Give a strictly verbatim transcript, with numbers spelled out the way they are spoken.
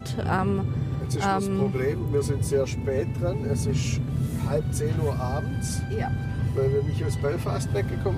Ähm, Jetzt ist ähm, das Problem, wir sind sehr spät dran. Es ist halb zehn Uhr abends, ja. weil wir nicht aus Belfast weggekommen